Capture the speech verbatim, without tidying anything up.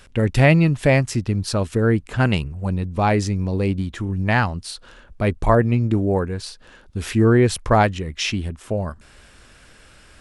D'Artagnan fancied himself very cunning when advising Milady to renounce, by pardoning De Wardes, the furious project she had formed.